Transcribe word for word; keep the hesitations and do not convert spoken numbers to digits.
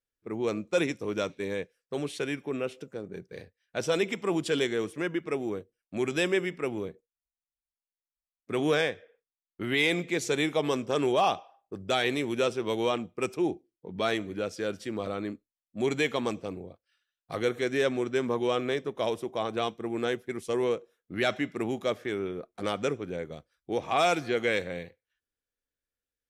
प्रभु अंतर्हित हो जाते हैं तो हम उस शरीर को नष्ट कर देते हैं। ऐसा नहीं कि प्रभु चले गए, उसमें भी प्रभु है, मुर्दे में भी प्रभु है, प्रभु है। वेन के शरीर का मंथन हुआ तो दाहिनी भुजा से भगवान पृथु और बाईं भुजा से अर्ची महारानी मुर्दे का मंथन हुआ। अगर कह दिया मुर्दे में भगवान नहीं तो कहो सो कहां, जहां प्रभु नहीं फिर सर्वव्यापी प्रभु का फिर अनादर हो जाएगा। वो हर जगह है।